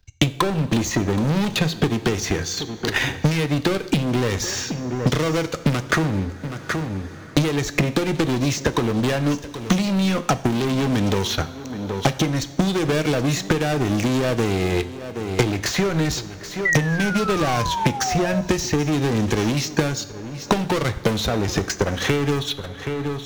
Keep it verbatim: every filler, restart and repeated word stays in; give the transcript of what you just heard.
y cómplice de muchas peripecias, mi editor inglés, Robert McCrum, y el escritor y periodista colombiano Plinio Apuleyo Mendoza, a quienes pude ver la víspera del día de elecciones en medio de la asfixiante serie de entrevistas con corresponsales extranjeros